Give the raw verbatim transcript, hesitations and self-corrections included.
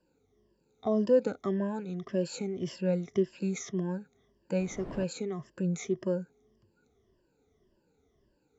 Although the amount in question is relatively small, there is a question of principle.